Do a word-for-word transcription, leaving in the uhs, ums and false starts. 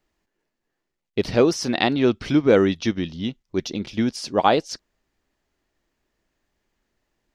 It hosts an annual Blueberry Jubilee which includes rides,